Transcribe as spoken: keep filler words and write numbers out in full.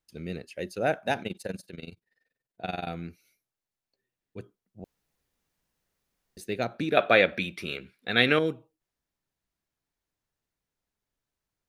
the minutes, right? So that that made sense to me. Um, with they got beat up by a B team, and I know